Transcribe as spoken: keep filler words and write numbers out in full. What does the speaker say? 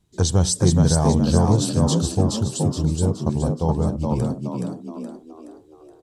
Es va estendre als joves fins que fou substituïda per la toga vila.